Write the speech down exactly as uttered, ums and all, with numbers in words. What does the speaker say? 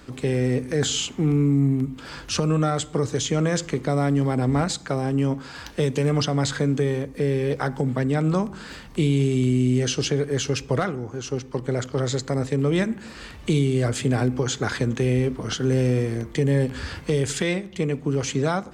Que es, mmm, son unas procesiones que cada año van a más, cada año eh, tenemos a más gente eh, acompañando y eso, se, eso es por algo, eso es porque las cosas se están haciendo bien y al final pues la gente pues le tiene eh, fe, tiene curiosidad.